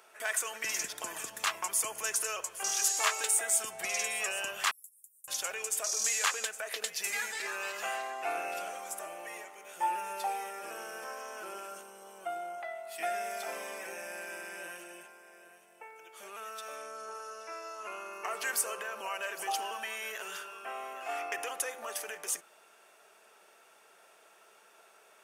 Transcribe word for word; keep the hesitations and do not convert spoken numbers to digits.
Packs on me, uh, I'm so flexed up. Just popped this sense of being. Shawty was topping me up in the back of the Jeep, yeah. Shawty was topping me up in the back of the Jeep, yeah. I drip so damn hard that a bitch want me. Uh, it don't take much for the bitch.